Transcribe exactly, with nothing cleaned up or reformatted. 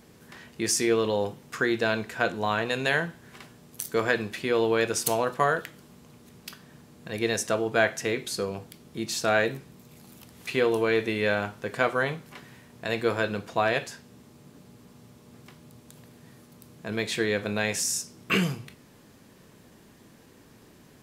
You see a little pre-done cut line in there. Go ahead and peel away the smaller part. And again, it's double back tape, so each side peel away the, uh, the covering, and then go ahead and apply it. And make sure you have a nice